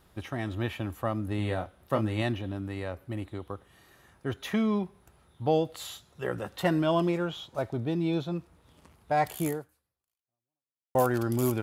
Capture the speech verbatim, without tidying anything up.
the transmission from the yeah. uh, from the engine in the uh, Mini Cooper. There's two bolts. They're the ten millimeters like we've been using back here. Already removed the